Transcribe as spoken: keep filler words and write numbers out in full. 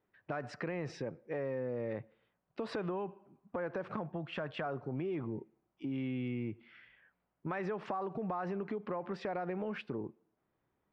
da descrença, é, o torcedor pode até ficar um pouco chateado comigo, e, mas eu falo com base no que o próprio Ceará demonstrou.